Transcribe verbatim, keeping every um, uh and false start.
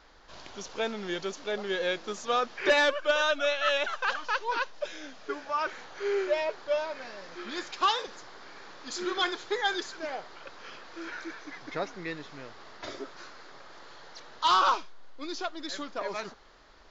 Das brennen wir, das brennen wir, ey. Das war der Birne, ey. Du warst der Birne. Mir ist kalt. Ich spüre meine Finger nicht mehr. Die Tasten gehen nicht mehr. Ah! Und ich hab mir die Schulter ausgezogen.